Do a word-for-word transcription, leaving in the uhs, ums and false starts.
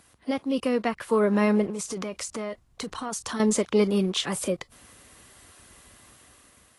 "Let me go back for a moment, Mister Dexter, to pastimes at Gleninch," I said.